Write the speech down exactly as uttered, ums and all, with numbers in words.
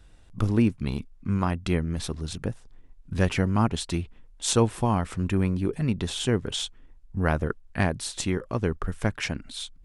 Believe me, my dear Miss Elizabeth, that your modesty, so far from doing you any disservice, rather adds to your other perfections.